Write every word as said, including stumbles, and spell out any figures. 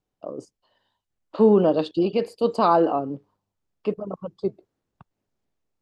aus. Puh, na, da stehe ich jetzt total an. Gib mir noch einen Tipp.